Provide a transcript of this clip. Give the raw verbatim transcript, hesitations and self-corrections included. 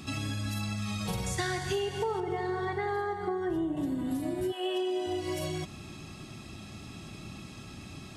साथी पुराना कोई